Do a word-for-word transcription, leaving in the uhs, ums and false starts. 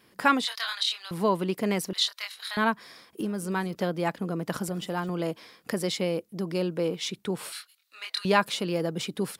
כמה שיותר אנשים לבוא ולהיכנס ולשתף וכן הלאה. עם הזמן יותר דייקנו גם את החזון שלנו לכזה שדוגל בשיתוף מדויק של ידע, בשיתוף